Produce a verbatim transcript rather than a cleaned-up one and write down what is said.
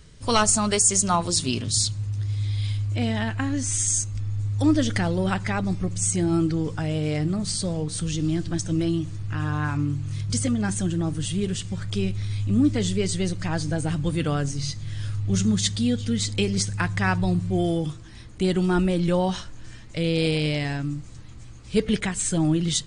circulação desses novos vírus? É, as ondas de calor acabam propiciando é, não só o surgimento, mas também a disseminação de novos vírus, porque e muitas vezes, vezes o caso das arboviroses, os mosquitos eles acabam por ter uma melhor é, replicação, eles